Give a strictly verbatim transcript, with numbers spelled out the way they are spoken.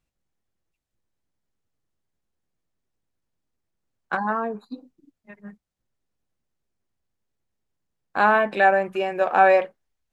Ay, sí. Ah, claro, entiendo. A ver.